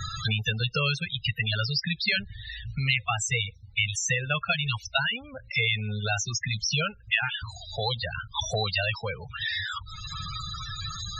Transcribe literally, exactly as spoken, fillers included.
Nintendo y todo eso, y que tenía la suscripción, me pasé el Zelda Ocarina of Time en la suscripción. Ah, joya, joya de juego.